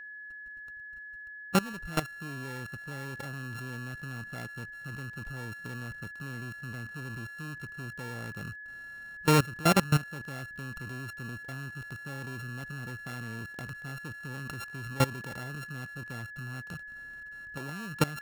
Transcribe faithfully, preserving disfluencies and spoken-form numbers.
Over the past few years, the flared L N G and methanol projects have been proposed for the Northwest Communities in Vancouver, B C to Tuesday, Oregon. There is a lot of natural gas being produced in these L N G facilities and methanol refineries are the fossil fuel industry's way to get all this natural gas to market. But why is gas